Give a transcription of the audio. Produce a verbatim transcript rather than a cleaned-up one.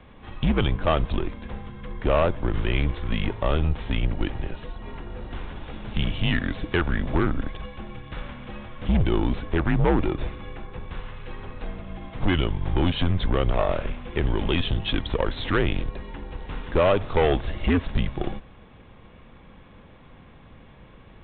Even in conflict, God remains the unseen witness. He hears every word. He knows every motive. When emotions run high and relationships are strained, God calls His people